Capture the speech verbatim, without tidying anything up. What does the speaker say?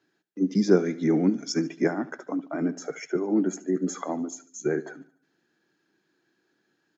In dieser Region sind Jagd und eine Zerstörung des Lebensraumes selten.